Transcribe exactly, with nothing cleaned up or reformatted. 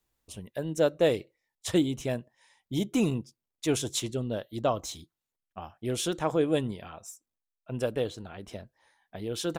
诉你 ，in the day 这一天一定就是其中的一道题啊。有时他会问你啊 ，in the day 是哪一天啊？有时他